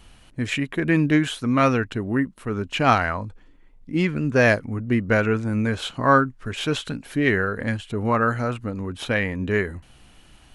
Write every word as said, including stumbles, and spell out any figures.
If she could induce the mother to weep for the child, even that would be better than this hard, persistent fear as to what her husband would say and do.